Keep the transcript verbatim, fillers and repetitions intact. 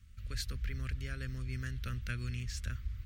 questo primordiale movimento antagonista.